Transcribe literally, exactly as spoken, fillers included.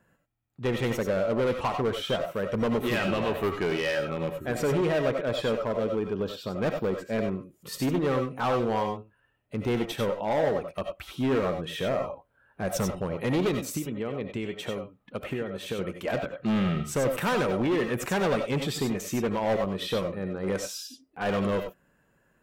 David Chang's like a, a really popular chef, right? The Momofuku. Yeah, Momofuku, yeah. Momofuku. And so he had like a show called Ugly Delicious on Netflix, and Stephen Yeun, Ali Wong, and David Cho all like appear on the show at some point. And even Stephen Yeun and David Cho appear on the show together. Mm. So it's kind of weird. It's kind of like interesting to see them all on the show. And I guess, I don't know if